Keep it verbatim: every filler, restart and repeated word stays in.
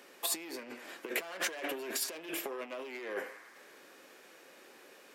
season, the contract was extended for another year.